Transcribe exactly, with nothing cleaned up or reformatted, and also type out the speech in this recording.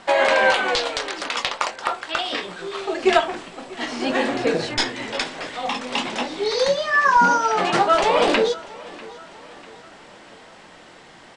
Hey, look at all. Did you get a picture?